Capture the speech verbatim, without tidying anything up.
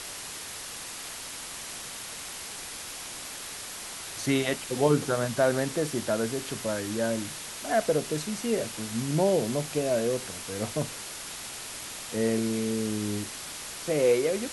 Sí, hecho bolsa mentalmente, sí, tal vez hecho para ya el... Ah, pero te suicidas, pues ni modo, no queda de otra, pero el... Sí, yo, yo